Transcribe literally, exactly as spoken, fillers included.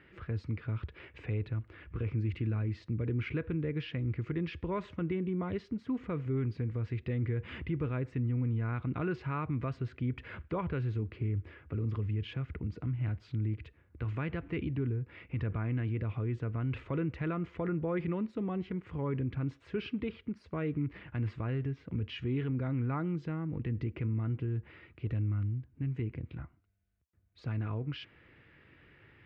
Fressen kracht, Väter brechen sich die Leisten bei dem Schleppen der Geschenke für den Spross, von denen die meisten zu verwöhnt sind, was ich denke, die bereits in jungen Jahren alles haben, was es gibt. Doch das ist okay, weil unsere Wirtschaft uns am Herzen liegt. Doch weit ab der Idylle, hinter beinahe jeder Häuserwand, vollen Tellern, vollen Bäuchen und so manchem Freudentanz zwischen dichten Zweigen eines Waldes und mit schwerem Gang, langsam und in dickem Mantel, geht ein Mann den Weg entlang. Seine Augen